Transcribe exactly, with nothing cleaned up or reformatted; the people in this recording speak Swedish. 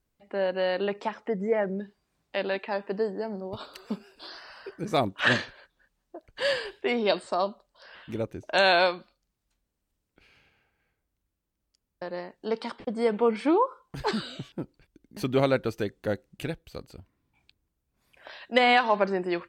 heter Le Carpe Diem. Eller Carpe Diem då. Det är sant. Ja. Det är helt sant. Grattis. Uh, Le Carpe Diem bonjour. Så du har lärt dig att steka crepes alltså? Nej, jag har faktiskt inte gjort